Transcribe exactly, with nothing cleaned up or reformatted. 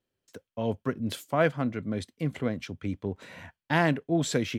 of Britain's five hundred most influential people. And also she